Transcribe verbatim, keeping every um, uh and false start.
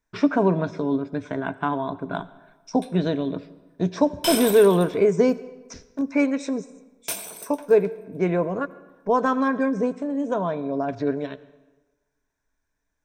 Turşu kavurması olur mesela kahvaltıda. Çok güzel olur. E, çok da güzel olur. E, zeytin, peynir şimdi çok garip geliyor bana. Bu adamlar diyorum zeytini ne zaman yiyorlar diyorum yani.